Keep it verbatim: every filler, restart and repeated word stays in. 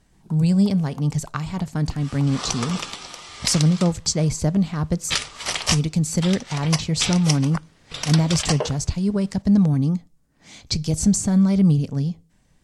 really enlightening because I had a fun time bringing it to you. So let me go over today seven habits for you to consider adding to your slow morning, and that is to adjust how you wake up in the morning, to get some sunlight immediately,